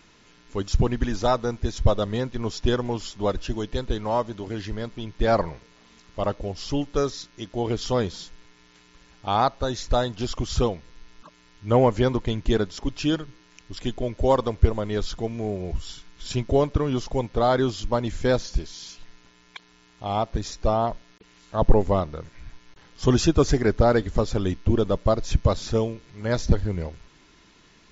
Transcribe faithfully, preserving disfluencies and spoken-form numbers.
foi disponibilizada antecipadamente nos termos do artigo oitenta e nove do Regimento Interno, para consultas e correções. A ata está em discussão. Não havendo quem queira discutir, os que concordam permaneçam como se encontram e os contrários manifestem-se. A ata está aprovada. Solicito à secretária que faça a leitura da participação nesta reunião.